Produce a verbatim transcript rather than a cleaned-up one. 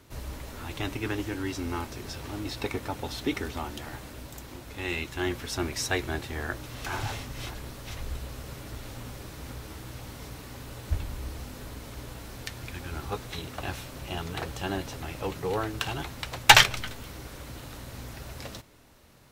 I can't think of any good reason not to, so let me stick a couple speakers on there. Okay, time for some excitement here. I'm going to hook the F M antenna to my outdoor antenna.